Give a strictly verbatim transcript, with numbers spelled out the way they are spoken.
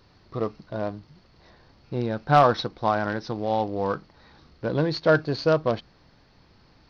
put a, um, a, a power supply on it. It's a wall wart. But let me start this up. I'll